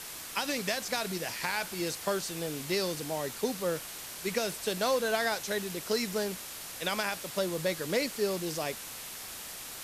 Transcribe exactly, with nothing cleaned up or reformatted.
I think that's got to be the happiest person in the deal is Amari Cooper, because to know that I got traded to Cleveland and I'm going to have to play with Baker Mayfield is like,